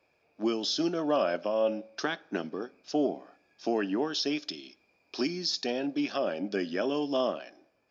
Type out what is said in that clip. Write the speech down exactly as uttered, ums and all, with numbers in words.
will soon arrive on track number four. For your safety, please stand behind the yellow line.